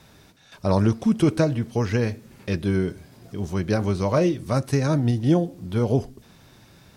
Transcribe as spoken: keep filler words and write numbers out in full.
Alors le coût total du projet est de, ouvrez bien vos oreilles, vingt et un millions d'euros.